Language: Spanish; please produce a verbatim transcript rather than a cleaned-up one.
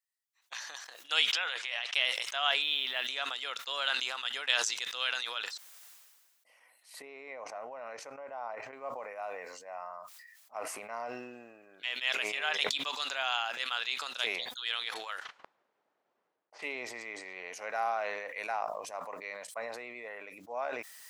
No, y claro, es que, es que estaba ahí la Liga Mayor, todos eran ligas mayores, así que todos eran iguales. Sí, o sea, bueno, eso no era, eso iba por edades, o sea, al final... Me, me refiero eh, al equipo contra de Madrid contra sí. quien tuvieron que jugar. Sí, sí, sí, sí, eso era el, el A, o sea, porque en España se divide el equipo A, el